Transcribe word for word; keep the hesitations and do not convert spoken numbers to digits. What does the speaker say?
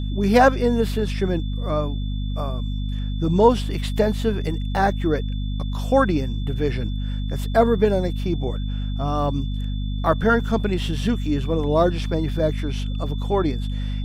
We have in this instrument uh, um, the most extensive and accurate accordion division that's ever been on a keyboard. Um, our parent company Suzuki is one of the largest manufacturers of accordions.